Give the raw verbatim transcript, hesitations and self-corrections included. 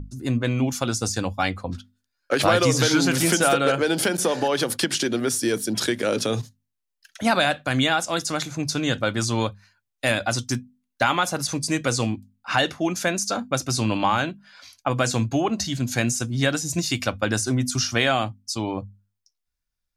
wenn ein Notfall ist, dass der noch reinkommt. Ich meine, diese wenn, ein Fenster, wenn ein Fenster bei euch auf Kipp steht, dann wisst ihr jetzt den Trick, Alter. Ja, aber er hat, bei mir hat es auch nicht zum Beispiel funktioniert, weil wir so, äh, also die, damals hat es funktioniert bei so einem halbhohen Fenster, was bei so einem normalen, aber bei so einem bodentiefen Fenster, wie hier, hat das jetzt nicht geklappt, weil das irgendwie zu schwer so